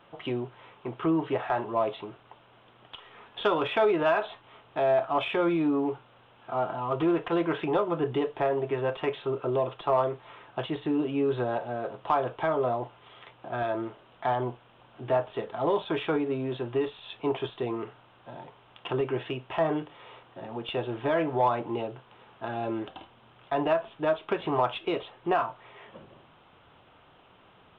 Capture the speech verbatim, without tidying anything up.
help you improve your handwriting. So I'll show you that. Uh, I'll show you, uh, I'll do the calligraphy not with a dip pen because that takes a, a lot of time. I just do use a, a Pilot Parallel, um, and that's it. I'll also show you the use of this interesting uh, calligraphy pen, uh, which has a very wide nib, um, and that's that's pretty much it. Now,